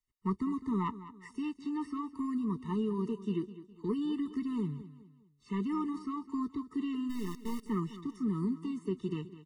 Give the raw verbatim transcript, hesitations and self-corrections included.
もともとは不正規の走行にも対応できるホイールクレーン、車両の走行とクレーンの優等さを一つの運転席で